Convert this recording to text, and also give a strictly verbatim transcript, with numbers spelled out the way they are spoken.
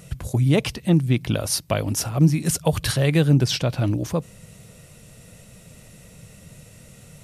Projektentwicklers bei uns haben. Sie ist auch Trägerin des Stadt Hannover